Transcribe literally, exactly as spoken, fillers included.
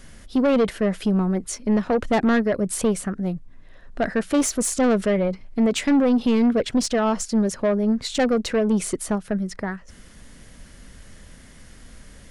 He waited for a few moments, in the hope that Margaret would say something, but her face was still averted, and the trembling hand which Mister Austen was holding struggled to release itself from his grasp.